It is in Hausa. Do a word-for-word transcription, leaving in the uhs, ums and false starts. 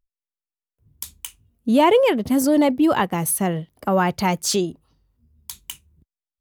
Yarinyar da ta zo na biyu a gasar ƙawata ce.